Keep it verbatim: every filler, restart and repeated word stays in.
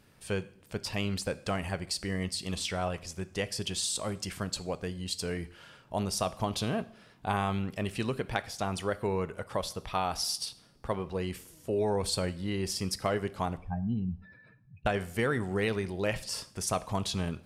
for for teams that don't have experience in Australia, because the decks are just so different to what they're used to on the subcontinent. Um, and if you look at Pakistan's record across the past probably four or so years since COVID kind of came in, they've very rarely left the subcontinent